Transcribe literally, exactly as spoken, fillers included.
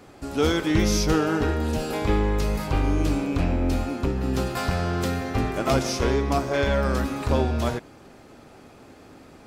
dirty shirt, mm. and I shave my hair and comb my hair.